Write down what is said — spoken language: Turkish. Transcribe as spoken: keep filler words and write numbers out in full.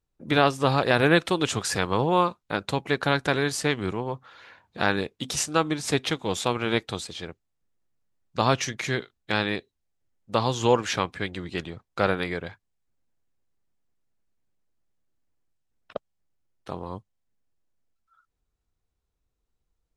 Biraz daha yani Renekton'u da çok sevmem ama yani top lane karakterleri sevmiyorum ama yani ikisinden birini seçecek olsam Renekton seçerim. Daha çünkü yani daha zor bir şampiyon gibi geliyor Garen'e göre. Tamam.